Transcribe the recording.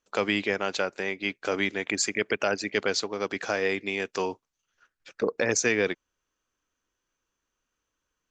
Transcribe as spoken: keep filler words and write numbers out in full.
कवि कहना चाहते हैं कि कवि ने किसी के पिताजी के पैसों का कभी खाया ही नहीं है, तो तो ऐसे करके।